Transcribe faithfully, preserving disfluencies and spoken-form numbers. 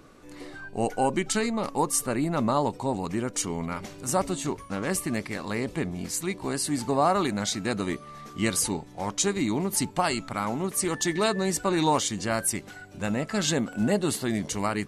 O običajima od starina malo ko vodi računa. Zato ću navesti neke lepe misli koje su izgovarali naši dedovi, jer su očevi i unuci pa i praunuci očigledno ispali loši đaci, da ne kažem nedostojni čuvari